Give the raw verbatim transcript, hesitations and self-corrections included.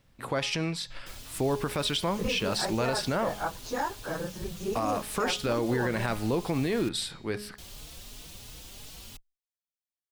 questions for Professor Sloan, just let us know. Uh, first, though, we're going to have local news with